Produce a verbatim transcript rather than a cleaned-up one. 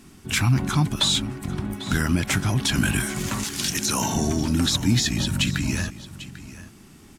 Electronic compass, barometric altimeter. It's a whole new species of G P S.